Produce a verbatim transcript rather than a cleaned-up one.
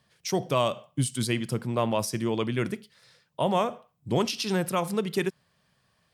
çok daha üst düzey bir takımdan bahsediyor olabilirdik. Ama Doncic'in etrafında bir kere